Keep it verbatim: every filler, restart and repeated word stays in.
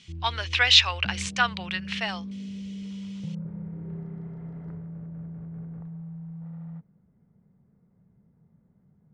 On the threshold, I stumbled and fell.